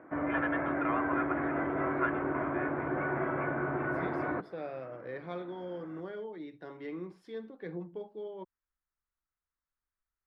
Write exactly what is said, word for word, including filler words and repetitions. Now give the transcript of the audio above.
Claramente un trabajo que apareció en los últimos años, por lo que decís. Sí, sí, o sea, es algo nuevo y también siento que es un poco